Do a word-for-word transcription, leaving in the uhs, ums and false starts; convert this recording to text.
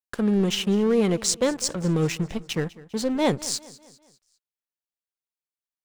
Coming machinery and expense of the motion picture is immense.